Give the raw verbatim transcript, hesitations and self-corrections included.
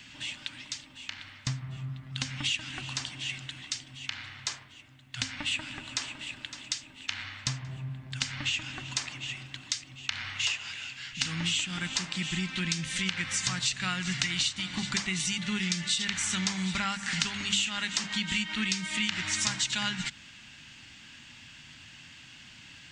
Domnișoară cu chibrituri în frig îți faci cald, te știi cu câte ziduri încerc să mă îmbrac. Domnișoară cu chibrituri în frig îți faci cald.